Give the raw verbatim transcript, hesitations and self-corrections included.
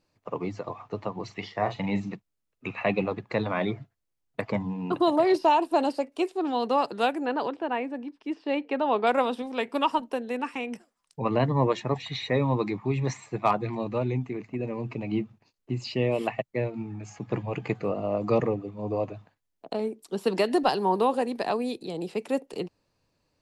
ترابيزة أو حاططها في وسط الشاشة عشان يثبت الحاجة اللي هو بيتكلم عليها، لكن والله مش عارفة، أنا شكيت في الموضوع لدرجة إن أنا قُلت أنا عايزة أجيب كيس شاي كده وأجرّب أشوف لا يكونوا حاطّين لنا حاجة. والله أنا ما باشربش الشاي وما باجيبهوش، بس بعد الموضوع اللي أنتِ قُلتيه ده أنا ممكن أجيب كيس شاي والّا حاجة من السوبر ماركت وأجرّب الموضوع ده. أي بس بجد بقى الموضوع غريب أوي، يعني فكرة